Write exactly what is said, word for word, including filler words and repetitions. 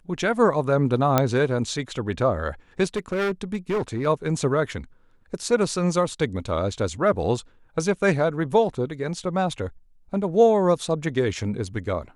Whichever of them denies it and seeks to retire is declared to be guilty of insurrection. Its citizens are stigmatized as rebels, as if they had revolted against a master, and a war of subjugation is begun.